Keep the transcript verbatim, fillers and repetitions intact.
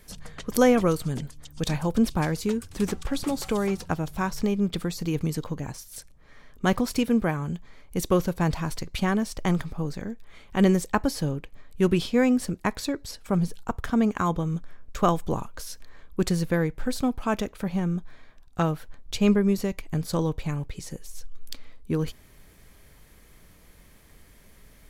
with Leah Roseman, which I hope inspires you through the personal stories of a fascinating diversity of musical guests. Michael Stephen Brown is both a fantastic pianist and composer, and in this episode, you'll be hearing some excerpts from his upcoming album, twelve Blocks, which is a very personal project for him of chamber music and solo piano pieces. You'll